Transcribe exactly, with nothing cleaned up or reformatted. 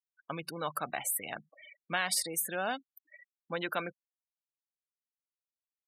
amit unoka beszél. Másrésztről, mondjuk amikor